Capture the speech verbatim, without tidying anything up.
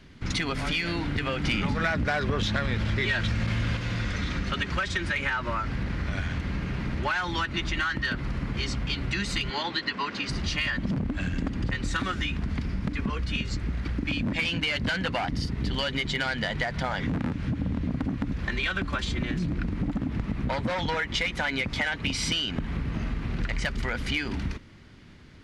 to a few devotees. Raghunath Das Goswami's feet. Yes. So the questions I have are, uh, while Lord Nityananda is inducing all the devotees to chant, uh, can some of the devotees be paying their dandavats to Lord Nityananda at that time? And the other question is, although Lord Chaitanya cannot be seen, except for a few,